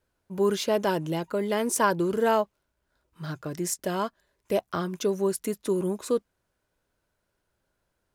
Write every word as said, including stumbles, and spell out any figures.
बुरश्या दादल्याकडल्यान सादूर राव. म्हाका दिसता ते आमच्यो वस्ती चोरूंक सोद